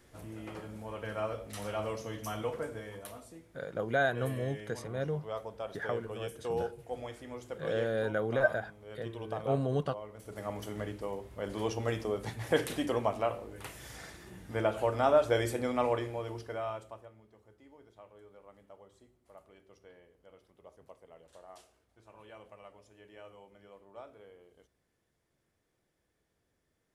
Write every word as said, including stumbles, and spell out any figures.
Y el moderador, moderador soy Ismael López de Damasik. الأولاء أنهم مبتسمة يحاول proyecto, cómo hicimos este proyecto, الأولاء el título tan largo, probablemente tengamos el mérito, el dudoso mérito de tener el título más largo de, de las jornadas de diseño de un algoritmo de búsqueda espacial multiobjetivo y desarrollo de herramienta WebSeek para proyectos de, de reestructuración parcelaria, para, desarrollado para la Consellería do Medio Rural de